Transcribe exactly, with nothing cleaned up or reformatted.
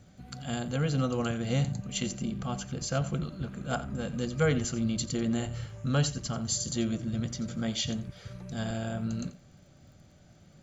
Uh, there is another one over here, which is the particle itself. We'll look at that. There's very little you need to do in there. Most of the time this is to do with limit information. Um,